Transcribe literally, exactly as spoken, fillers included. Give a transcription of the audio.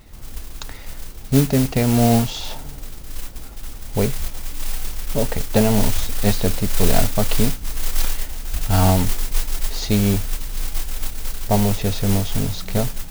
Intentemos, uy, ok, tenemos este tipo de alfa aquí. Um, si vamos y hacemos un scale,